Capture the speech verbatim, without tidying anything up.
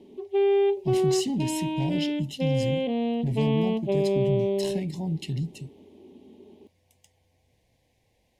En fonction des cépages utilisés, le vin blanc peut être d'une très grande qualité.